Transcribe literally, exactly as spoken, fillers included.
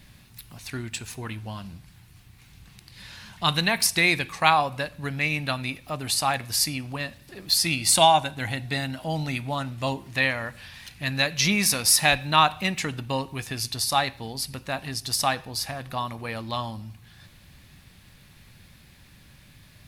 through to forty-one. On the next day, the crowd that remained on the other side of the sea, went, sea saw that there had been only one boat there, and that Jesus had not entered the boat with his disciples, but that his disciples had gone away alone.